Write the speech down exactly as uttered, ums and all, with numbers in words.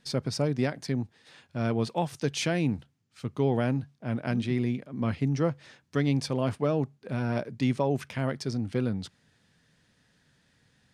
This episode, the acting uh, was off the chain for Goran and Anjali Mohindra, bringing to life well uh, devolved characters and villains.